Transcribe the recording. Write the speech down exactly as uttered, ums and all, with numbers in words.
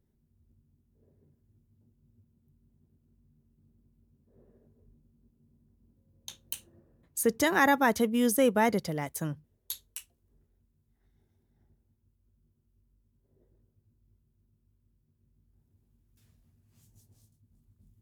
Sittin a raba ta biyu zai ba da talatin.